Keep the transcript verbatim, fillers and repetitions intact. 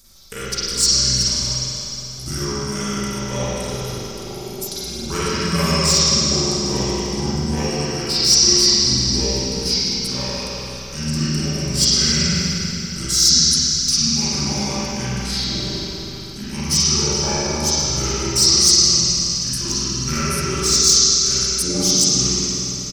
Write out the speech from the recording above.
At the same time, they are mad about that. Recognize and work well the growing existence of the love of God, and they don't understand that seek to undermine and destroy. They understand our powers and that obsess them because it manifests and forces them